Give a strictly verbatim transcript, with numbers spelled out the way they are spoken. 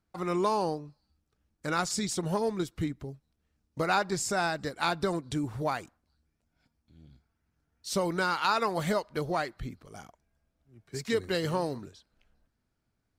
driving along and I see some homeless people, but I decide that I don't do white. Mm. So now I don't help the white people out. Skip they homeless.